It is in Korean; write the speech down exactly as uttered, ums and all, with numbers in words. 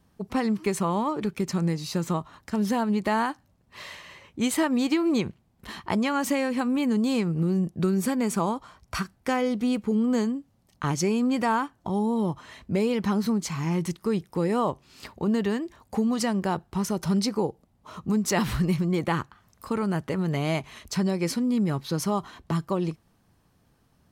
오팔님께서 이렇게 전해주셔서 감사합니다. 이삼이육님 안녕하세요 현민우님. 논, 논산에서 닭갈비 볶는 아재입니다. 오, 매일 방송 잘 듣고 있고요. 오늘은 고무장갑 벗어 던지고 문자 보냅니다. 코로나 때문에 저녁에 손님이 없어서 막걸리